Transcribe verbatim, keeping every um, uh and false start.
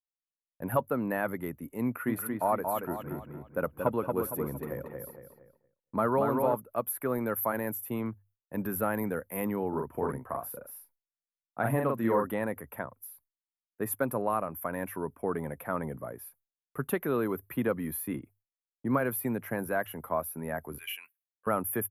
and help them navigate the increased audit scrutiny that a public listing entails. My role involved upskilling their finance team and designing their annual reporting process. I handled the organic accounts. They spent a lot on financial reporting and accounting advice, particularly with P W C. You might have seen the transaction costs in the acquisition, around fifty